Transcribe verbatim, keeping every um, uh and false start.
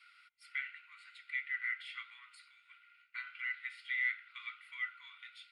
Spalding was educated at Sherborne School and read history at Hertford College.